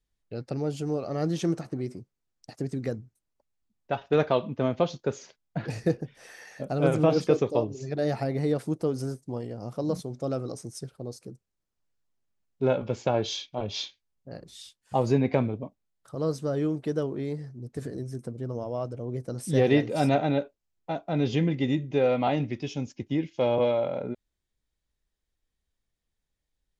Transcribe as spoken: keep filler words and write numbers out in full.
يعني ترماي جيم، انا عندي جيم تحت بيتي، تحت بيتي بجد. تحت ايدك على... انت ما ينفعش تكسر. انا ما بنزل من غير ينفعش تكسر شنطه، من خالص. غير اي حاجه، هي فوطه وازازه ميه، هخلص واقوم طالع بالاسانسير خلاص كده. لا بس عايش عايش. ماشي. عاوزين نكمل بقى. خلاص بقى يوم كده وايه، نتفق ننزل تمرينه مع بعض لو جيت انا يا الساحل يعني ريت. الصيف. انا انا انا الجيم الجديد معايا انفيتيشنز كتير، ف